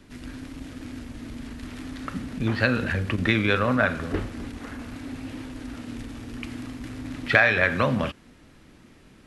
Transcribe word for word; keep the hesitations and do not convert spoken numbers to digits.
You have to give your own argument. Child had no muscle.